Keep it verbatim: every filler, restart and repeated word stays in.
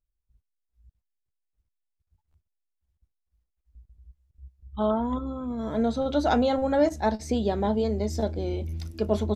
Ah, nosotros, a mí alguna vez arcilla, más bien de esa que, que por su